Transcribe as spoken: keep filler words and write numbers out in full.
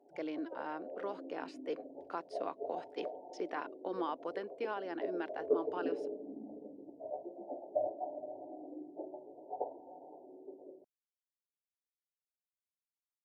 Askelin äh, rohkeasti katsoa kohti sitä omaa potentiaalia ja ymmärtää, että mä oon paljon.